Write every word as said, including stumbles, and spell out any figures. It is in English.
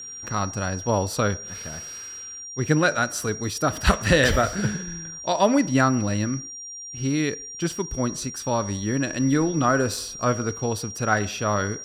card today as well. So okay. we can let that slip. We stuffed up there. But I'm with young Liam here just for zero point six five a unit. And you'll notice over the course of today's show,